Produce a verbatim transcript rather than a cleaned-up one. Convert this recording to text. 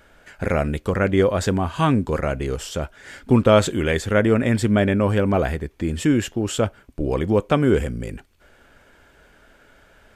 rannikkoradioasema Hanko-radiossa, kun taas Yleisradion ensimmäinen ohjelma lähetettiin syyskuussa puoli vuotta myöhemmin.